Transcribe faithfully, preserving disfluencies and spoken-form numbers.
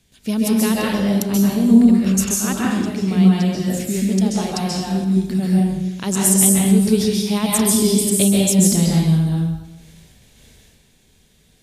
Wir haben sogar eine, eine Wohnung im Pastorat und die Gemeinde für Mitarbeiter mieten können. Also es ist ein wirklich herzliches, enges Miteinander.